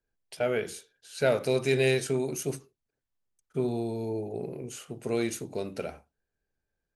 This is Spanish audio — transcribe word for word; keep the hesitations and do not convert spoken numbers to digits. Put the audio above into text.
¿sabes? Claro, todo tiene su, su, su, su pro y su contra.